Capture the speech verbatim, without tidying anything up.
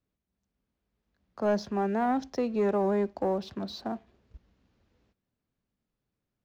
космонавты герои космоса